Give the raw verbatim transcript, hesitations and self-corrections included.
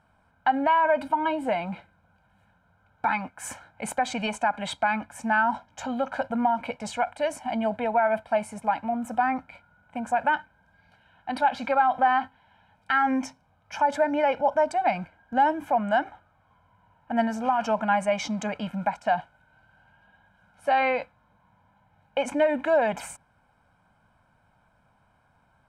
And they're advising banks, especially the established banks now, to look at the market disruptors, and you'll be aware of places like Monzo Bank, things like that, and to actually go out there and try to emulate what they're doing, learn from them, and then as a large organisation do it even better. So it's no good